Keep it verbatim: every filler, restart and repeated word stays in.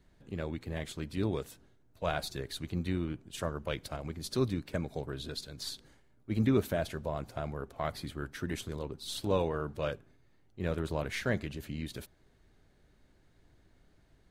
You know, we can actually deal with plastics. We can do stronger bite time. We can still do chemical resistance. We can do a faster bond time where epoxies were traditionally a little bit slower, but, you know, there was a lot of shrinkage if you used a